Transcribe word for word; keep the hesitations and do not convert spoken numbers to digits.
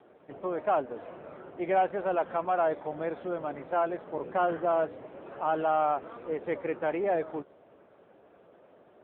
de Caldas. Y gracias a la Cámara de Comercio de Manizales por Caldas, a la eh, Secretaría de Cultura